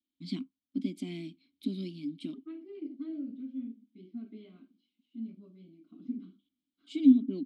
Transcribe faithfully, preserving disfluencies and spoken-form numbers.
我想我得再做做研究。还可以，还有就是比特币啊，虚拟货币你考虑吗？虚拟货币我